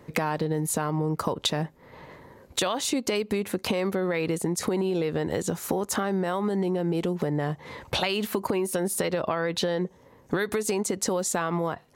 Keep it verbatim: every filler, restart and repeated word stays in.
Garden and Samoan culture. Josh, who debuted for Canberra Raiders in twenty eleven, is a four-time Mal Meninga medal winner, played for Queensland State of Origin, represented Toa Samoa